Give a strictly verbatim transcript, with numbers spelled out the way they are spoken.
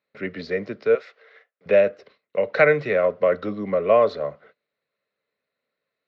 representative that are currently held by Gugu Malaza.